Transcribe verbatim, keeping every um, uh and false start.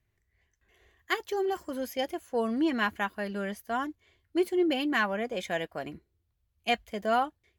از جمله خصوصیات فرمی مفرخ‌های لرستان میتونیم به این موارد اشاره کنیم. ابتدا